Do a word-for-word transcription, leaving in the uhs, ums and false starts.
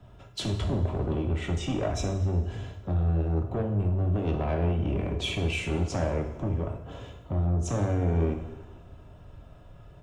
最痛苦的一个时期啊，相信呃光明的未来也确实在不远。呃，在